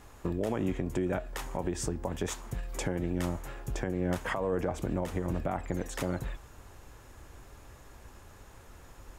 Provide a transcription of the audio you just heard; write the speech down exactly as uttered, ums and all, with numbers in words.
warmer. You can do that obviously by just turning a, turning a color adjustment knob here on the back, and it's going to